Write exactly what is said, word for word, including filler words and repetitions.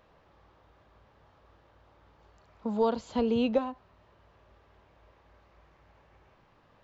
ворса лига